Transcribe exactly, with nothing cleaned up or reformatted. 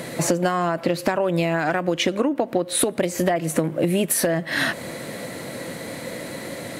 Создана трехсторонняя рабочая группа под сопредседательством вице